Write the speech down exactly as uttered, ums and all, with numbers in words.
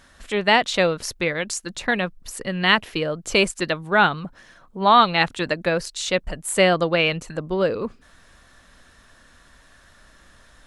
After that show of spirits, the turnips in that field tasted of rum, long after the ghost ship had sailed away into the blue.